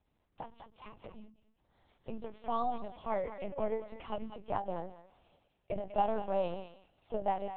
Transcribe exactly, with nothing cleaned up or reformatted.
That's what's happening. Things are falling apart in order to come together in a better way so that it's